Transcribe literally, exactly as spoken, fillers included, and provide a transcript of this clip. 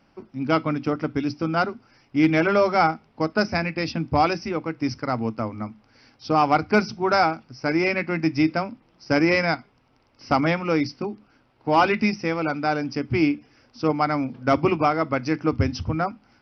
ఇంకా కొన్ని చోట్ల పిలుస్తున్నారు. ఈ నెలలోగా కొత్త శానిటేషన్ పాలసీ ఒకటి తీసుకురాబోతా ఉన్నాం. సో ఆ వర్కర్స్ కూడా సరి అయినటువంటి జీతం సరి అయిన సమయంలో ఇస్తూ క్వాలిటీ సేవలు అందాలని చెప్పి సో మనం డబ్బులు బాగా బడ్జెట్లో పెంచుకున్నాం.